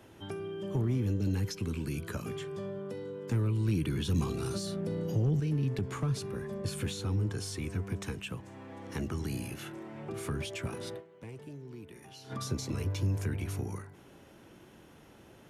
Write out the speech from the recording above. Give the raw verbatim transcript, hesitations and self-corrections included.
or even the next Little League coach. There are leaders among us. All they need to prosper is for someone to see their potential and believe. First Trust, banking leaders since nineteen thirty-four.